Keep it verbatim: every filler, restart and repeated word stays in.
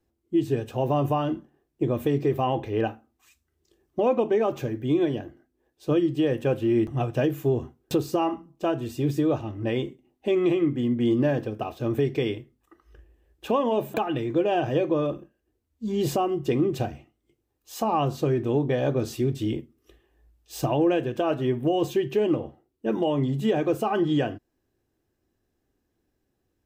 於是就坐翻翻呢個飛機翻屋企啦。我一個比較隨便嘅人，所以只係着住牛仔褲、恤衫，揸住少少嘅行李，輕輕便便咧就搭上飛機。坐喺我隔離嘅咧係一個衣衫整齊、三十歲到嘅一個小子，手咧就揸住 Wall Street Journal， 一望而知係個生意人。